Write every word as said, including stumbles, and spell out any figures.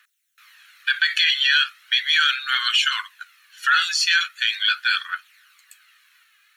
De pequeña vivió en Nueva York, Francia e Inglaterra.